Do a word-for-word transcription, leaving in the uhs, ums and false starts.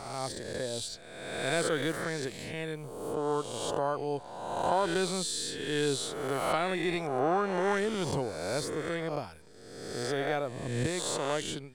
Optifest. And that's our good friends at Cannon Ford Starkville. Our business is they're finally getting more and more inventory. That's the thing about it. Is they got a big selection